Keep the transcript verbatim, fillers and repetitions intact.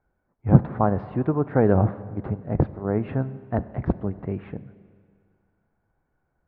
You have to find a suitable trade-off between exploration and exploitation.